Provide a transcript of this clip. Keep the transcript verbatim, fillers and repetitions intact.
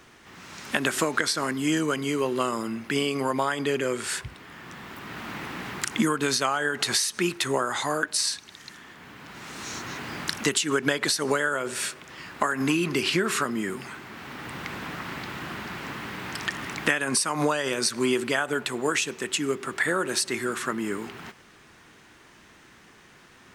and to focus on you and you alone, being reminded of your desire to speak to our hearts, that you would make us aware of our need to hear from you, that in some way as we have gathered to worship, that you have prepared us to hear from you.